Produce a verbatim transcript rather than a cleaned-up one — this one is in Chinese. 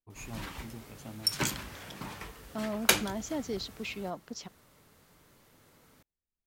我需要你听众改善吗？嗯，马来西亚这也是不需要，不强。